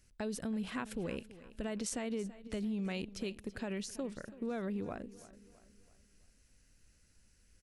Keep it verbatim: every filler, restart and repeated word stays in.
I was only half awake, but I decided that he might take the cutter's silver, whoever he was.